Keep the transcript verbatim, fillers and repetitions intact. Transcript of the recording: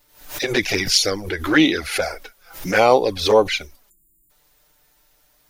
indicates some degree of fat malabsorption.